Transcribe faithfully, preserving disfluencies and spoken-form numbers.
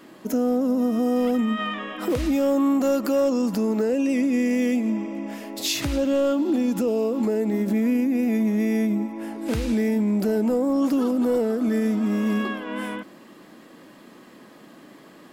Ayağında kaldın elin, çərəmli damenivi, elimden oldun elin.